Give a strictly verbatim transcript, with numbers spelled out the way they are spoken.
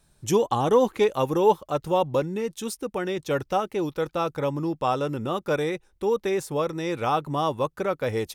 જો આરોહ કે અવરોહ અથવા બંને ચુસ્તપણે ચડતા કે ઉતરતા ક્રમનું પાલન ન કરે તો તે સ્વરને રાગમાં વક્ર કહે છે.